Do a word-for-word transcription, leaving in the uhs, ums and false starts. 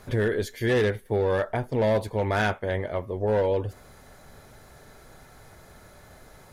The center is created for ethnological mapping of the world.